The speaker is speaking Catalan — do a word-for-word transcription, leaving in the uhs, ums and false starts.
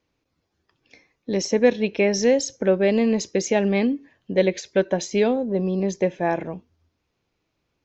Les seves riqueses provenen especialment de l'explotació de mines de ferro.